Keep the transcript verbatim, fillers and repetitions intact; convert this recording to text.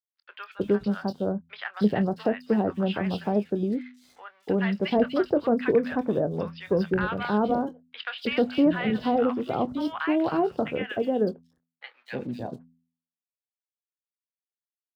Bedürfnis hatte, mich an was festzuhalten, wenn es auch mal scheiße lief. Und das heißt nicht, dass man für uns kacke werden muss, für uns Jüngeren. Aber ich verstehe es im Teil, dass es auch nicht so einfach ist. I get it. Ja.